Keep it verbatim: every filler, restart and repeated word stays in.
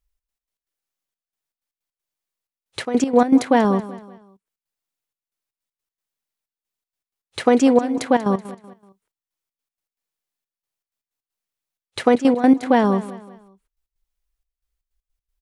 twenty-one twelve, twenty-one twelve, twenty-one twelve,